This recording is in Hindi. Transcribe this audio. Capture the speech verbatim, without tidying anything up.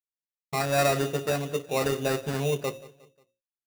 हाँ यार, अभी तो क्या मतलब कॉलेज लाइफ में हूँ, तब